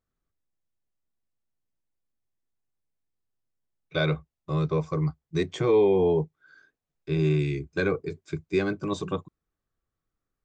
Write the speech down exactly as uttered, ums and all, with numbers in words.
Claro, no, de todas formas. De hecho, eh, claro, efectivamente nosotros